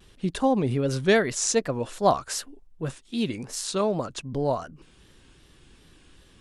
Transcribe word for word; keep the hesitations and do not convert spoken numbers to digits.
He told me he was very sick of a flux with eating so much blood.